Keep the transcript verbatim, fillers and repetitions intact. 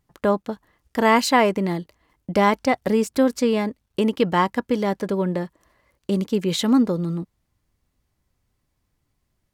Laptop crash ആയതിനാൽ data restore ചെയ്യാൻ എനിക്ക് ബാക്കപ്പ് ഇല്ലാത്തതുകൊണ്ട് എനിക്ക് വിഷമം തോന്നുന്നു.